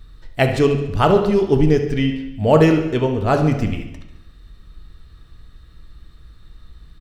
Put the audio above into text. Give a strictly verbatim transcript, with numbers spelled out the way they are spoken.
একজন ভারতীয় অভিনেত্রী, মডেল এবং রাজনীতিবিদ।